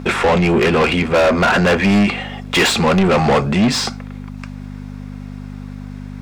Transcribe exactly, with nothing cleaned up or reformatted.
فانی و الهی و معنوی، جسمانی و مادی است.